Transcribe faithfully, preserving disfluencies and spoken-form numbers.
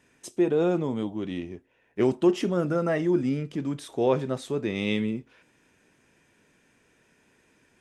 Esperando, meu guri. Eu tô te mandando aí o link do Discord na sua D M.